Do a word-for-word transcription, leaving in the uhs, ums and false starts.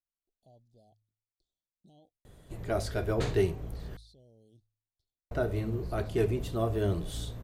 Cascavel tem. Está vindo aqui há vinte e nove anos.